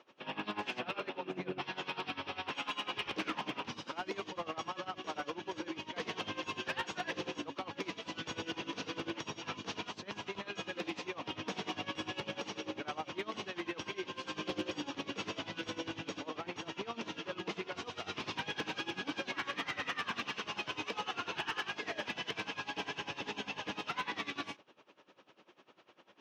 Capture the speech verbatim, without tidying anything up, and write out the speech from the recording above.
Sala de conciertos. Radio programada para grupos de Vizcaya. Local Hits. Sentinel Televisión. Grabación de videoclips. Organización del Música Nota.